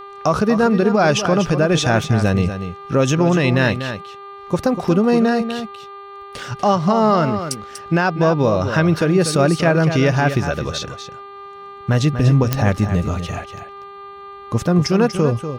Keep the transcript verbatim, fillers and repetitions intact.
آخه دیدم داری با اشکان و پدرش حرف میزنی راجع به اون عینک. گفتم کدوم عینک؟ آهان نه بابا، همینطوری یه سوالی کردم که یه حرفی زده باشه. مجید بهم با تردید نگاه کرد. گفتم جون تو،